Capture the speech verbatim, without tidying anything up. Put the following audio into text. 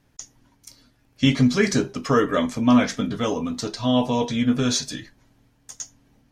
He completed the program for management development at Harvard University.